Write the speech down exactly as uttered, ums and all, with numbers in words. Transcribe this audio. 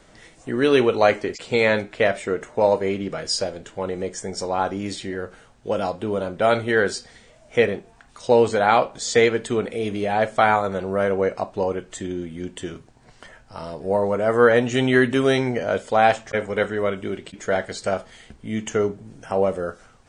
You really would like to can capture a twelve eighty by seven twenty. It makes things a lot easier. What I'll do when I'm done here is hit and close it out, save it to an A V I file, and then right away upload it to YouTube. Uh, or whatever engine you're doing, uh, flash drive, whatever you want to do to keep track of stuff. YouTube, however,